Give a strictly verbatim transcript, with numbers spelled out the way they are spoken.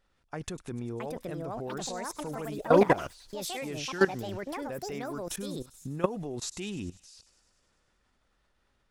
I took the mule, took the and, mule the horse and the horse for what he owed us. He assured, he assured me that they were two, that they were two noble steeds.